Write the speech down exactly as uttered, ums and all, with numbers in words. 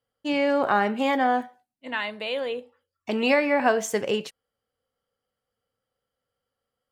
you. I'm Hannah. And I'm Bailey. And we are your hosts of H